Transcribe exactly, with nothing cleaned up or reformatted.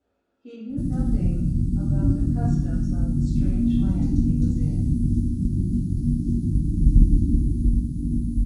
He knew nothing about the customs of the strange land he was in.